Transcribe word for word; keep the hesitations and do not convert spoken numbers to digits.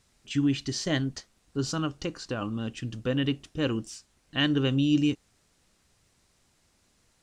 Jewish descent, the son of textile merchant Benedict Perutz and of Emilia